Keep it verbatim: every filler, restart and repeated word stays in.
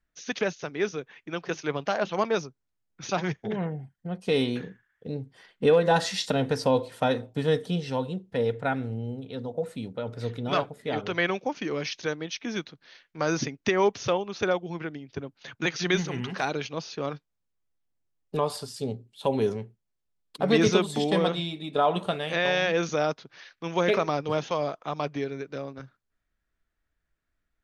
Se você tivesse essa mesa e não quisesse levantar, é só uma mesa, sabe? Hum, ok. Eu ainda acho estranho o pessoal que faz. Principalmente quem joga em pé, pra mim, eu não confio. É uma pessoa que não é Não, eu confiável. também não confio, eu acho extremamente esquisito. Mas assim, ter a opção não seria algo ruim pra mim, entendeu? Mas é que essas mesas são muito Uhum. caras, nossa senhora. Nossa, sim, só o mesmo. A porque tem Mesa todo o sistema boa. de, de hidráulica, né? É, Então. exato. Não vou reclamar, não é só a madeira dela, né?